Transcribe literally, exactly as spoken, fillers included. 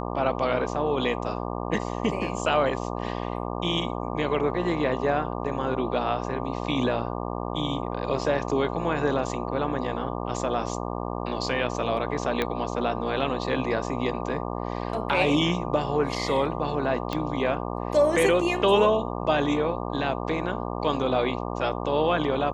para pagar esa boleta, Sí. ¿sabes? Y me acuerdo que llegué allá de madrugada a hacer mi fila y, o sea, estuve como desde las cinco de la mañana hasta las, no sé, hasta la hora que salió, como hasta las nueve de la noche del día siguiente, Ok. ahí bajo el sol, bajo la lluvia, Todo ese pero tiempo. todo valió la pena cuando la vi, o sea, todo valió la